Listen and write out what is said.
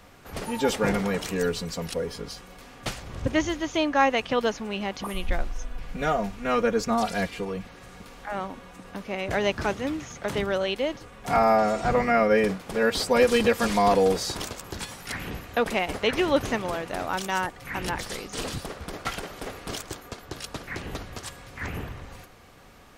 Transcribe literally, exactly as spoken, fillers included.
He just randomly appears in some places. But this is the same guy that killed us when we had too many drugs. No, no, that is not actually. Oh, okay. Are they cousins? Are they related? Uh, I don't know. They they're slightly different models. Okay, they do look similar though. I'm not I'm not crazy.